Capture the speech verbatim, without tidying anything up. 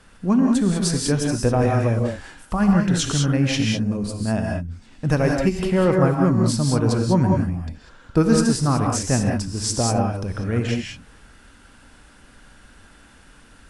One or two have suggested that I have a finer discrimination than most men, and that I take care of my room somewhat as a woman might, though this does not extend to the style of decoration.